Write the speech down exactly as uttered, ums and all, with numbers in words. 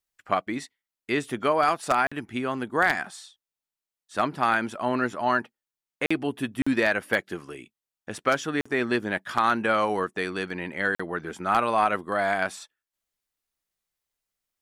puppies is to go outside and pee on the grass. Sometimes owners aren't able to do that effectively, especially if they live in a condo or if they live in an area where there's not a lot of grass.